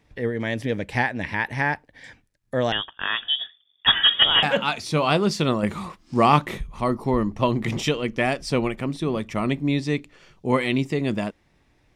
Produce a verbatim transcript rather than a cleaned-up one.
it reminds me of a Cat in the Hat hat, or like. I, so I listen to like rock, hardcore, and punk and shit like that. So when it comes to electronic music or anything of that,